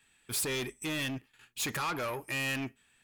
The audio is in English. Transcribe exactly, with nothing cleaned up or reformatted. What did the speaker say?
stayed in Chicago and